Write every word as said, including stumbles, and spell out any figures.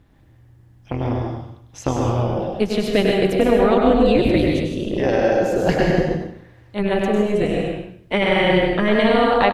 I don't know. So uh, it's just been it's been a whirlwind year for you, Tiki. Yes. And that's amazing. And I know I